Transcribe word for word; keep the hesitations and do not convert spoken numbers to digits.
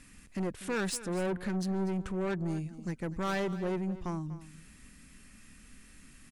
and at first the road comes moving toward me like a bride waving palm.